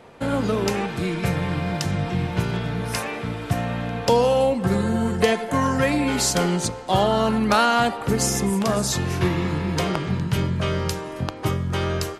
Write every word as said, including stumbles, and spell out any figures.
Oh, blue decorations on my Christmas tree.